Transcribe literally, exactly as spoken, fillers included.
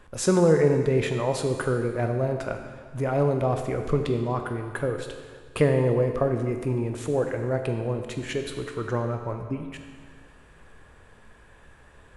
A similar inundation also occurred at Atalanta, the island off the Opuntian Locrian coast, carrying away part of the Athenian fort and wrecking one of two ships which were drawn up on the beach.